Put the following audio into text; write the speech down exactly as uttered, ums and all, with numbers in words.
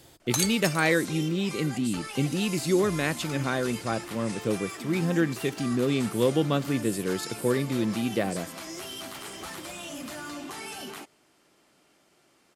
If you need to hire, you need Indeed. Indeed is your matching and hiring platform with over three hundred fifty million global monthly visitors, according to Indeed data.